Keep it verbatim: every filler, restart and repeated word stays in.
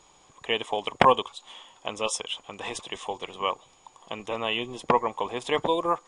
create a folder products, and that's it, and the history folder as well. And then I use this program called History Uploader,